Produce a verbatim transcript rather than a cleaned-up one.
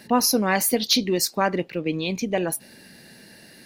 Possono esserci due squadre provenienti dalla